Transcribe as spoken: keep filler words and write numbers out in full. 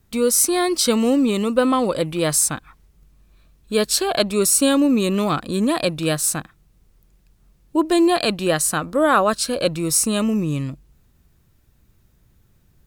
Aduosia nkyɛmu mmienu bɛma wo aduasa. Yɛkyɛ aduosia mu mmienu a yenya aduasa. Wobenya aduasa bere a wakyɛ aduosia mu mmienu.